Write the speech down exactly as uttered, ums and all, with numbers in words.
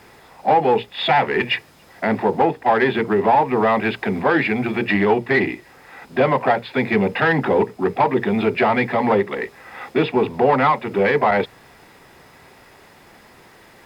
almost savage, and for both parties it revolved around his conversion to the G O P. Democrats think him a turncoat, Republicans a Johnny-come-lately. This was borne out today by a